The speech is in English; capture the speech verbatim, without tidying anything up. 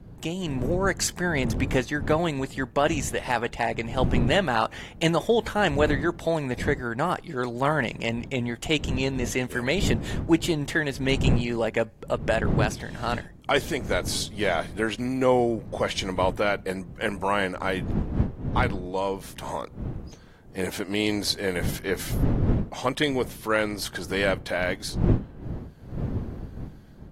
gain more experience because you're going with your buddies that have a tag and helping them out, and the whole time, whether you're pulling the trigger or not, you're learning and and you're taking in this information, which in turn is making you like a, a better Western hunter. I think that's, yeah, there's no question about that. And and Brian, I I love to hunt, and if it means and if if hunting with friends because they have tags,